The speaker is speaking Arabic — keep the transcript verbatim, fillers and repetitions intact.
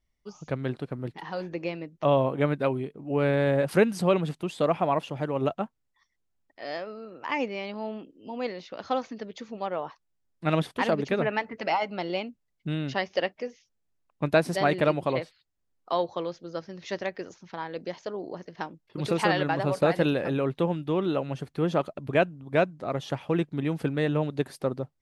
بص، كملته كملته لا هاوس ده جامد. اه جامد قوي. وفريندز هو اللي ما شفتوش صراحه، ما اعرفش هو حلو ولا لا. أم، عادي يعني، هو ممل شويه، خلاص انت بتشوفه مره واحده. انا ما شفتوش عارف قبل بتشوفه كده. لما انت تبقى قاعد ملان، امم. مش عايز تركز. كنت عايز ده تسمع اي اللي كلام وخلاص. بيتشاف. اه خلاص بالظبط، انت مش هتركز اصلا في اللي بيحصل وهتفهمه، في وتشوف مسلسل الحلقه من اللي بعدها برضه المسلسلات عادي اللي, هتفهمه. اللي قلتهم دول، لو ما شفتوش أق- بجد بجد ارشحهولك مليون في المية، اللي هو ديكستر ده.